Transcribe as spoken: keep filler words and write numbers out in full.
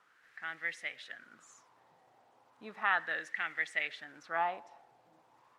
Conversations. You've had those conversations, right?